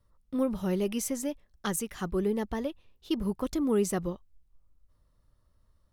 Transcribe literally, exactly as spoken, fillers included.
মোৰ ভয় লাগিছে যে আজি খাবলৈ নাপালে সি ভোকতে মৰি যাব।